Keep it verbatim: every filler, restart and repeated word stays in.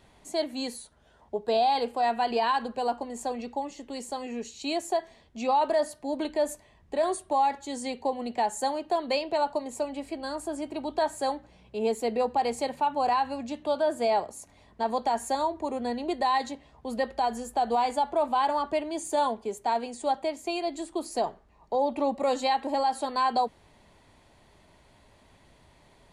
serviço. O P L foi avaliado pela Comissão de Constituição e Justiça, de Obras Públicas, Transportes e Comunicação e também pela Comissão de Finanças e Tributação e recebeu parecer favorável de todas elas. Na votação, por unanimidade, os deputados estaduais aprovaram a permissão, que estava em sua terceira discussão. Outro projeto relacionado ao